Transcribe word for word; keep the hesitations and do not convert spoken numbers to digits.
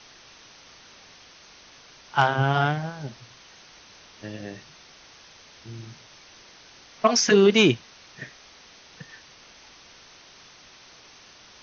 อาเอออืมต้องซื้อดิ